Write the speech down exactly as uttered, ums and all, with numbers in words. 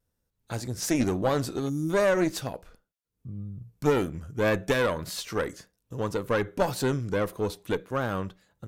As you can see, the ones at the very top, boom, they're dead on straight. The ones at the very bottom, they're of course flipped round, and